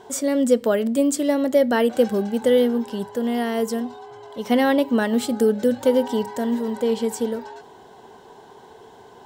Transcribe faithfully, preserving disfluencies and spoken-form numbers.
ছিলাম যে পরের দিন ছিল আমাদের বাড়িতে ভোগ বিতরণ এবং কীর্তনের আয়োজন। এখানে অনেক মানুষই দূর দূর থেকে কীর্তন শুনতে এসেছিল।